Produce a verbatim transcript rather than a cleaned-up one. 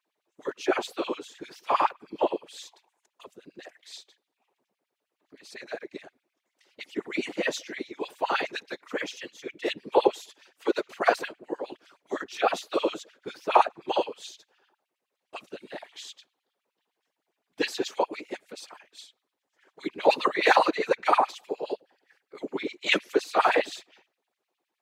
were just those who thought most of the next. Let me say that again. If you read history, you will find that the Christians who did most for the present world were just those who thought most of the next. This is what we emphasize. We know the reality of the gospel. We emphasize